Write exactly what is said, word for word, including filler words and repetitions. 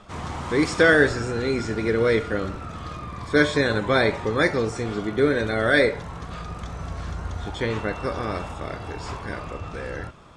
Three stars isn't easy to get away from, especially on a bike, but Michael seems to be doing it alright. Should change my clothes. Oh fuck, there's a cop up there.